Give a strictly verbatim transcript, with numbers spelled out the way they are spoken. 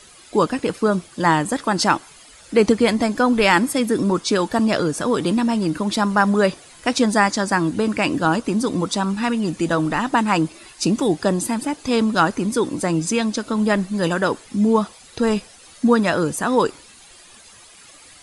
của các địa phương là rất quan trọng. Để thực hiện thành công đề án xây dựng một triệu căn nhà ở xã hội đến năm hai nghìn không trăm ba mươi, các chuyên gia cho rằng bên cạnh gói tín dụng một trăm hai mươi nghìn tỷ đồng đã ban hành, Chính phủ cần xem xét thêm gói tín dụng dành riêng cho công nhân, người lao động mua, thuê, mua nhà ở xã hội